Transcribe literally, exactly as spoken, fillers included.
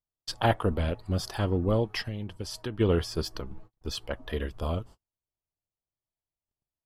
This acrobat must have a well-trained vestibular system, the spectator thought.